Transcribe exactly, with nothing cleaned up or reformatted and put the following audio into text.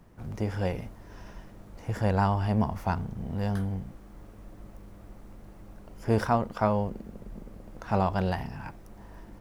ที่เคยที่เคยเล่าให้หมอฟังเรื่องคือเขาเขาทะเลาะกันแรงครับ